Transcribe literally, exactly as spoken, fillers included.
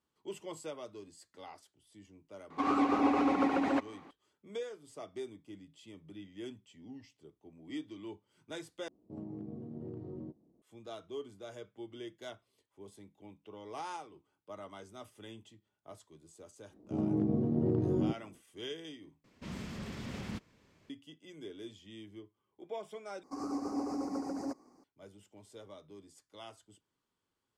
Os conservadores clássicos se juntaram a Bolsonaro, mesmo sabendo que ele tinha Brilhante Ustra como ídolo, na espécie fundadores da República fossem controlá-lo para mais na frente as coisas se acertarem. Erraram feio. E que inelegível o Bolsonaro. Mas os conservadores clássicos